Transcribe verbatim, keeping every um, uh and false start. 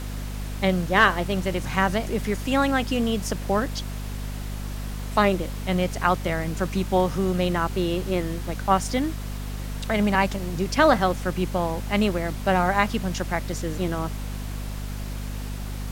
And yeah, I think that if having, if you're feeling like you need support, find it, and it's out there. And for people who may not be in like Austin, right? I mean, I can do telehealth for people anywhere, but our acupuncture practices, you know,